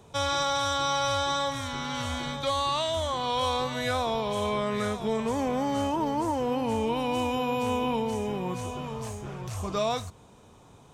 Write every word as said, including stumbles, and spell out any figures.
खुदा